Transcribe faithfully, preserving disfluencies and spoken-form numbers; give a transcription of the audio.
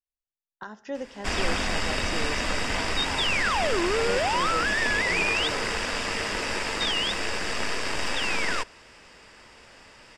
After the cancellation of that series was